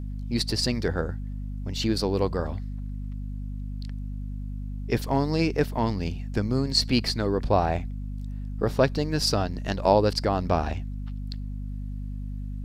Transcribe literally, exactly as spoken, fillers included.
used to sing to her when she was a little girl. If only, if only, the moon speaks no reply, reflecting the sun and all that's gone by.